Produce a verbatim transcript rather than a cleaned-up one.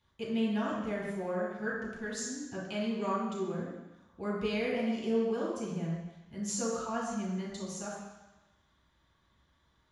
It may not, therefore, hurt the person of any wrongdoer, or bear any ill will to him, and so cause him mental suffering.